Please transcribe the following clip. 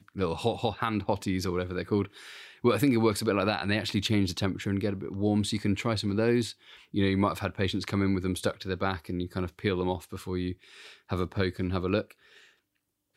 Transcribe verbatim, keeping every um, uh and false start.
little hot, hot hand hotties or whatever they're called. Well, I think it works a bit like that, and they actually change the temperature and get a bit warm, so you can try some of those. You know, you might have had patients come in with them stuck to their back, and you kind of peel them off before you have a poke and have a look.